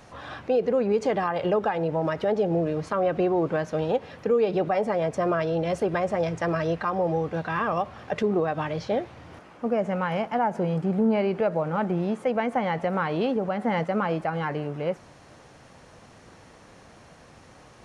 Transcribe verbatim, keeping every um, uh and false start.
ပြီးသူတို့ရွေးချယ်ထားတဲ့အလုပ်ကိုင်တွေပေါ်မှာကျွမ်းကျင်မှုတွေကိုဆောင်ရွက်ပေးဖို့အတွက်ဆိုရင်သူတို့ရဲ့ရုပ်ပိုင်းဆိုင်ရာကျန်းမာရေးနဲ့စိတ်ပိုင်းဆိုင်ရာကျန်းမာရေးကောင်းမွန်မှုအတွက်ကတော့အထူးလိုအပ်ပါတယ်ရှင်ဟုတ်ကဲ့ဆရာမရဲ့အဲ့ဒါဆိုရင်ဒီလူငယ်တွေအတွက်ပေါ့နော်ဒီစိတ်ပိုင်းဆိုင်ရာကျန်းမာရေးရုပ်ပိုင်းဆိုင်ရာကျန်းမာရေးအကြောင်းအရာလေးတွေလည်း